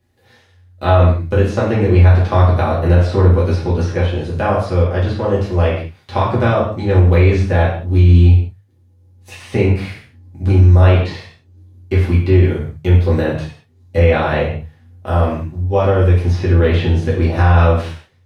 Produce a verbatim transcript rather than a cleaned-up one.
Um, but it's something that we have to talk about, and that's sort of what this whole discussion is about. So I just wanted to like talk about, you know, ways that we think we might, if we do implement A I, um, what are the considerations that we have